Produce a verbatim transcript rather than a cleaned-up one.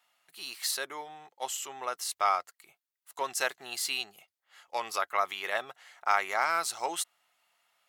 Takých sedm, osm let zpátky, v koncertní síni. On za klavírem a já s host...